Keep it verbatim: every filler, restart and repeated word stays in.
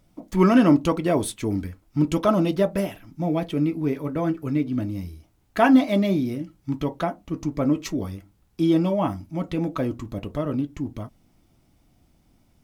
Thuolo neno mtok jaus chumbe. Mtokano ne jaber mowacho ni we odonj one gima nie iye. Kane en e iye, mtoka to tupa nochuoye. Iye nowang' motemo kayo tupa to paro ni tupa